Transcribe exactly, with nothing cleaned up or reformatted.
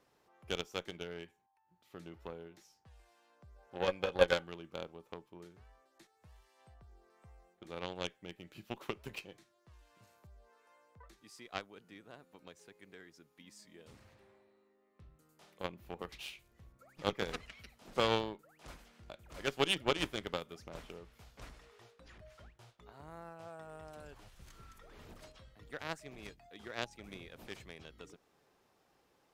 get a secondary for new players. One that like I'm really bad with, hopefully. Because I don't like making people quit the game. You see, I would do that, but my secondary is a B C M. Unforge. Okay, so I guess what do you what do you think about this matchup? Uh, you're asking me. You're asking me a fish main that doesn't.